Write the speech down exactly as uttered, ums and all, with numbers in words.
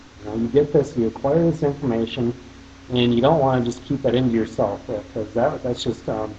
You know, you get this, you acquire this information, and you don't want to just keep that into yourself, because that, that's just um,